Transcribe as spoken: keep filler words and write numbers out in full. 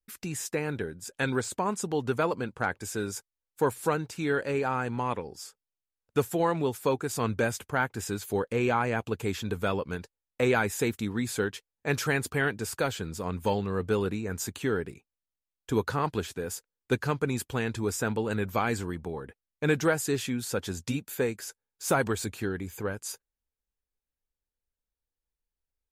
safety standards and responsible development practices for frontier A I models. The forum will focus on best practices for A I application development, A I safety research, and transparent discussions on vulnerability and security. To accomplish this, the companies plan to assemble an advisory board and address issues such as deepfakes, cybersecurity threats,